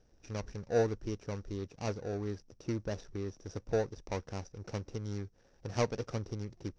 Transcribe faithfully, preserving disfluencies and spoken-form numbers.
option or the Patreon page. As always, the two best ways to support this podcast and continue and help it to continue to keep